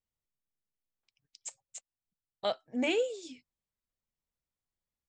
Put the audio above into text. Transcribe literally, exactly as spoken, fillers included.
A ney?